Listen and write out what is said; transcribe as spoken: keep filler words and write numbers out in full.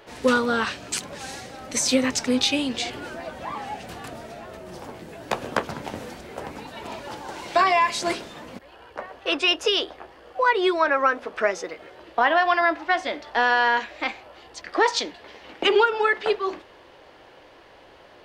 Well, uh, this year that's gonna change. Bye, Ashley. Hey, J T, why do you want to run for president? Why do I want to run for president? Uh, it's a good question. In one word, people,